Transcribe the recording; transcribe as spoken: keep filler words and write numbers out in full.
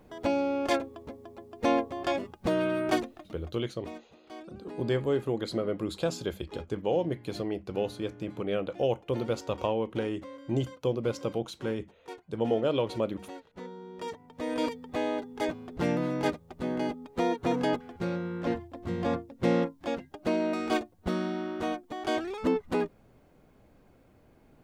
Spelet och liksom... Och det var ju fråga som även Bruce Cassidy fick, att det var mycket som inte var så jätteimponerande. artonde bästa powerplay, nittonde bästa boxplay. Det var många lag som hade gjort...